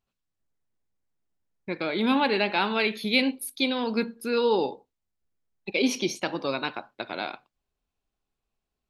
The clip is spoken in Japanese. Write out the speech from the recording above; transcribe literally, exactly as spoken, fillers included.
なんか今までなんかあんまり期限付きのグッズをなんか意識したことがなかったから。